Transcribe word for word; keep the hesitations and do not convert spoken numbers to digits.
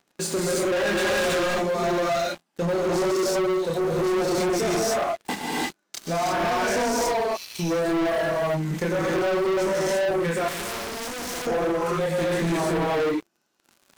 The whole now I also when um because I know because I or